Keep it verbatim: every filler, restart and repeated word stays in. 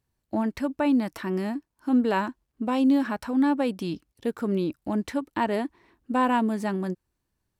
अनथोब बायनो थाङो, होमब्ला बायनो हाथावना बायदि रोखोमनि अनथोब आरो बारा मोजां मोन